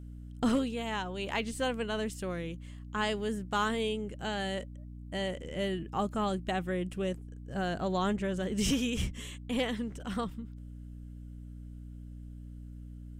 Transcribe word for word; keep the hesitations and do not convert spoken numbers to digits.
Oh yeah, wait, I just thought of another story. I was buying uh, a, an alcoholic beverage with uh, Alondra's I D, and um,